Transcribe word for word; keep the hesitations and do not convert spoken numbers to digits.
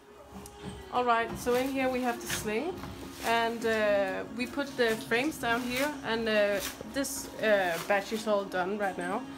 Alright, so in here we have the sling, and uh, we put the frames down here, and uh, this uh, batch is all done right now.